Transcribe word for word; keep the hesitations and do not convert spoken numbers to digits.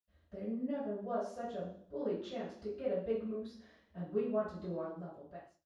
There never was such a bully chance to get a big moose, and we want to do our level best."